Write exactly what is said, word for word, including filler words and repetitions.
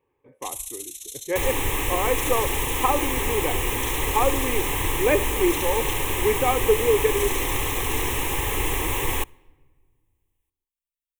fast really. Okay? Alright, so how do we do that? How do we bless people without the wheel getting